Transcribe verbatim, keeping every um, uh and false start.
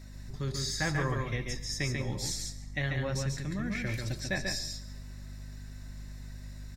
included several hit singles and was a commercial success.